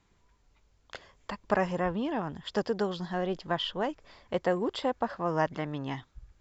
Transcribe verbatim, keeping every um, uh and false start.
так программировано что ты должен говорить ваш лайк это лучшая похвала для меня